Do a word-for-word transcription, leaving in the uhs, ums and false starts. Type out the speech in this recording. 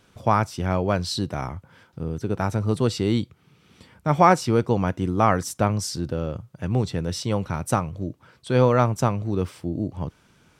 花旗还有万事达呃这个达成合作协议。那花旗会购买 Delarts 当时的、欸、目前的信用卡账户，最后让账户的服务、哦、